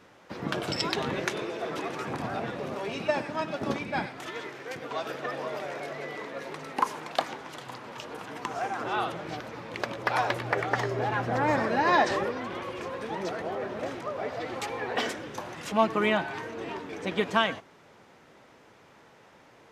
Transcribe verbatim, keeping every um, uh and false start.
Toallita, ¿cuánto toallita? Come on, Karina. Take your time.